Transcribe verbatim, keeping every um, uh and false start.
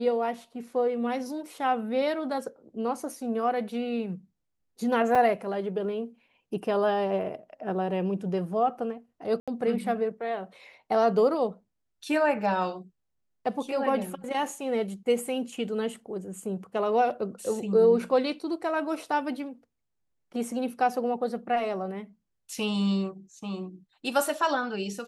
E eu acho que foi mais um chaveiro da Nossa Senhora de, de Nazaré, que ela é de Belém, e que ela é, ela é muito devota, né? Aí eu comprei um Uhum. chaveiro para ela. Ela adorou. Que legal, É porque que eu gosto de legal. fazer assim, né? De ter sentido nas coisas, assim. Porque ela, go- eu, eu eu Sim, escolhi tudo que ela gostava de que significasse alguma coisa para ela, né? sim, sim. E você falando isso